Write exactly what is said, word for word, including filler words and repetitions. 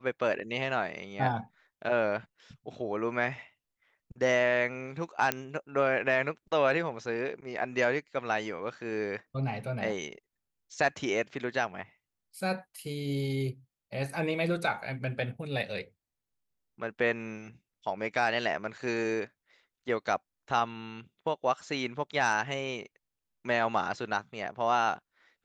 ไปเปิดอันนี้ให้หน่อยอย่างเงี้ยอ่าเออโอ้โหรู้ไหมแดงทุกอันโดยแดงทุกตัวที่ผมซื้อมีอันเดียวที่กำไรอยู่ก็คือตัวไหนตัวไหน ไอ้ แซด ที เอส พี่รู้จักไหม แซด ที เอส อันนี้ไม่รู้จักเป็นเป็นหุ้นอะไรเอ่ยมันเป็นของอเมริกาเนี่ยแหละมันคือเกี่ยวกับทำพวกวัคซีนพวกยาให้แมวหมาสุนัขเนี่ยเพราะว่า